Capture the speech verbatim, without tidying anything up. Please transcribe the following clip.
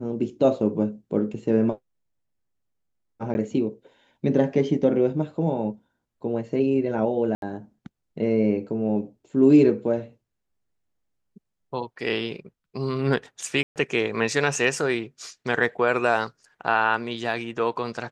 ah, vistoso, pues, porque se ve más, más agresivo. Mientras que Shitoryu es más como, como ese ir en la ola, eh, como fluir, pues. Ok, mm, fíjate que mencionas eso y me recuerda a Miyagi-Do contra